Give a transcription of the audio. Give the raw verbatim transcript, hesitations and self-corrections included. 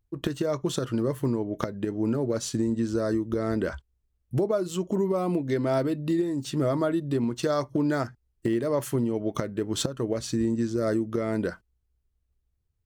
Kutte kyakusatu ne bafuna obukadde buna obwa siringi za Uganda. Bo bazzukulu ba Mugema abeddira enkima bamalidde mu kyakuna era bafunye obukadde busatu obwa siringi za Uganda.